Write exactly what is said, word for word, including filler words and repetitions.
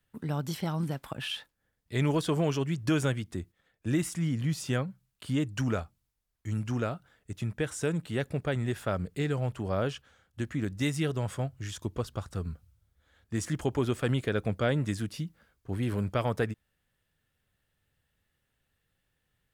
leurs différentes approches. Et nous recevons aujourd'hui deux invités. Leslie Lucien, qui est doula. Une doula est une personne qui accompagne les femmes et leur entourage depuis le désir d'enfant jusqu'au postpartum. Leslie propose aux familles qu'elle accompagne des outils pour vivre une parentalité